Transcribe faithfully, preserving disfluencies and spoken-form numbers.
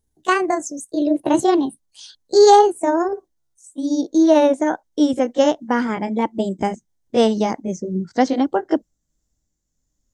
modificando sus ilustraciones. Y eso, sí, y eso hizo que bajaran las ventas de ella, de sus ilustraciones, porque